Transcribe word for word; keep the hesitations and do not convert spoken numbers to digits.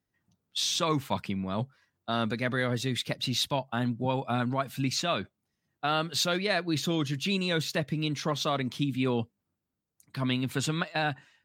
so fucking well. Um, but Gabriel Jesus kept his spot, and well, um, rightfully so. Um, so, yeah, we saw Jorginho stepping in, Trossard and Kiwior coming in for some uh,